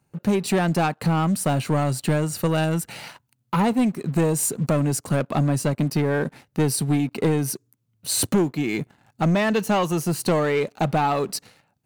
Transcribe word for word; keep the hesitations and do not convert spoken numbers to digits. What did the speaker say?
Patreon.com slash Rozdresvelez. I think this bonus clip on my second tier this week is spooky. Amanda tells us a story about